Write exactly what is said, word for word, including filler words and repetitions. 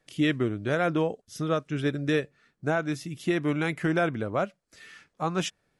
ikiye bölündü. Herhalde o sınır hattı üzerinde neredeyse ikiye bölünen köyler bile var. Anlaşılan